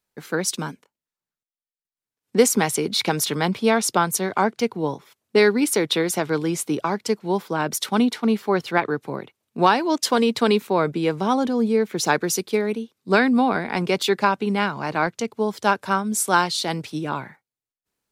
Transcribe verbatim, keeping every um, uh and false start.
your first month. This message comes from N P R sponsor Arctic Wolf. Their researchers have released the Arctic Wolf Lab's twenty twenty-four Threat Report. Why will twenty twenty-four be a volatile year for cybersecurity? Learn more and get your copy now at arctic wolf dot com slash N P R.